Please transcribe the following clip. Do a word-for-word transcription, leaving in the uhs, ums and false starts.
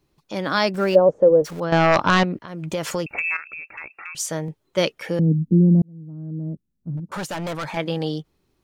And I agree also as well. I'm I'm definitely a person that could be in that environment. Of course, I never had any